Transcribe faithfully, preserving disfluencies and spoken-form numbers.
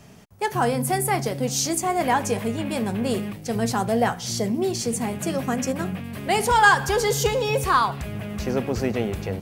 要考验参赛者对食材的了解和应变能力，怎么少得了神秘食材这个环节呢？没错了，就是薰衣草。其实不是一件简